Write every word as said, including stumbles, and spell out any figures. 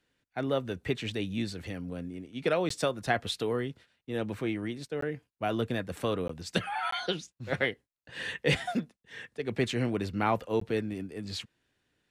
I love the pictures they use of him when you, know, you could always tell the type of story, you know, before you read the story by looking at the photo of the story. Right. And take a picture of him with his mouth open and, and just